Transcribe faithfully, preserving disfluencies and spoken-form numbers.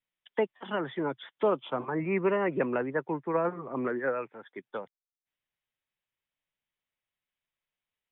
aspectes relacionats tots amb el llibre i amb la vida cultural, amb la vida dels escriptors.